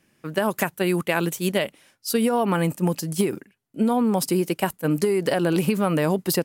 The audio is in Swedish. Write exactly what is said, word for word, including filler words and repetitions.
Det har katter gjort i alla tider. Så gör man inte mot ett djur. Någon måste ju hitta katten död eller levande. Jag hoppas att